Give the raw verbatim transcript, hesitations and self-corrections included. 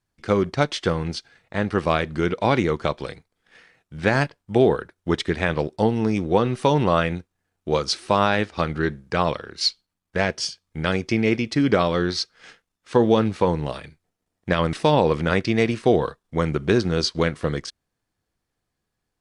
code touchtones, and provide good audio coupling. That board, which could handle only one phone line, was five hundred dollars. That's nineteen eighty-two dollars for one phone line. Now in fall of nineteen eighty-four, when the business went from ex